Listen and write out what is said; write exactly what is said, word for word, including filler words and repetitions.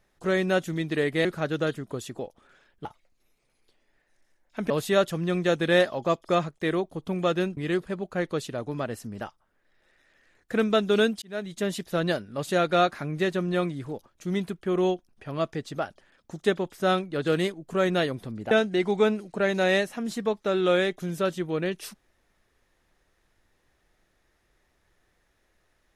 우크라이나 주민들에게 가져다 줄 것이고 한편 러시아 점령자들의 억압과 학대로 고통받은 민의를 회복할 것이라고 말했습니다. 크림반도는 지난 이천십사 년 러시아가 강제 점령 이후 주민투표로 병합했지만 국제법상 여전히 우크라이나 영토입니다. 한편 미국은 우크라이나에 삼십억 달러의 군사 지원을 추